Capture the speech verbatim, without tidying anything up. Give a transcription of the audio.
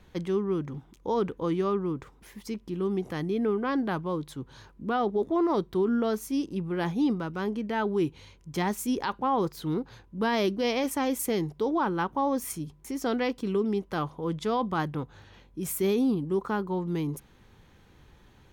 Ẹjọ́ road old Ọ̀yọ́ road fifty kilometre nínú roundabout gba òpópónà tó lọ sí Ibrahim Babangida Way já sí apá ọ̀tún gba ẹgbẹ́ S I S E N tó wà lápá òsì six hundred kilometre Ọjọ́ Ìbàdàn Ìsẹ́yìn local government.